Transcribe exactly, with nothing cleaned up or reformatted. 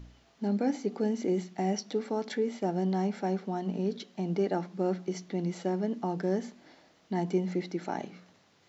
Number sequence is S two four three seven nine five one H and date of birth is twenty seven August nineteen fifty-five.